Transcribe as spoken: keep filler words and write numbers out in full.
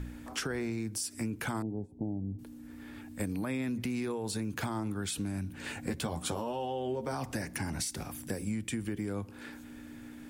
trades and congressmen and land deals and congressmen. It talks all about that kind of stuff, that YouTube video.